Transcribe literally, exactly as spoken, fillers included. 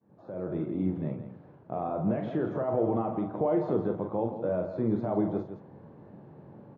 Saturday evening. Uh, next year, travel will not be quite so difficult, uh, seeing as how we've just